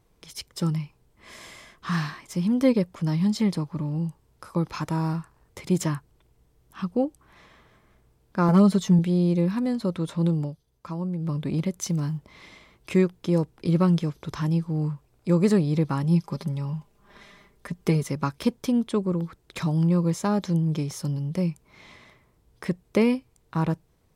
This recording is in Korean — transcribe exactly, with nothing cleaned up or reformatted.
직전에 아 이제 힘들겠구나 현실적으로 그걸 받아들이자 하고 그러니까 아나운서 준비를 하면서도 저는 뭐 강원민방도 일했지만 교육기업, 일반기업도 다니고 여기저기 일을 많이 했거든요. 그때 이제 마케팅 쪽으로 경력을 쌓아둔 게 있었는데 그때 알았